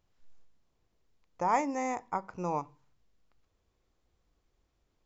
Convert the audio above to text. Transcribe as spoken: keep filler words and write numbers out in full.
тайное окно